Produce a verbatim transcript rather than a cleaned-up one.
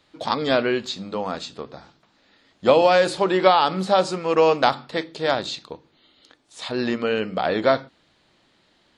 광야를 진동하시도다. 여호와의 소리가 암사슴으로 낙태케 하시고 살림을 맑게